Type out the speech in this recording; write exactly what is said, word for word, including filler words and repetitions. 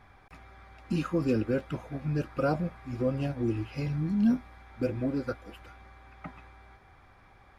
Hijo de Alberto Hübner Prado y doña Wilhelmina Bermúdez da Costa.